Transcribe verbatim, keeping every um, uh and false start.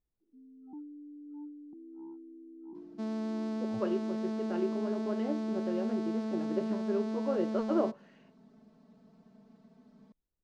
Jolín, pues es que tal y como lo pones, no te voy a mentir, es que me apetece hacer un poco de todo.